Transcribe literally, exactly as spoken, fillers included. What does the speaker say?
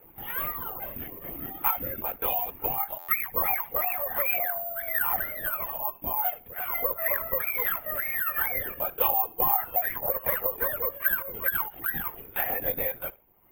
I heard my dog bark. I heard my dog bark. I heard my dog bark. Landing in the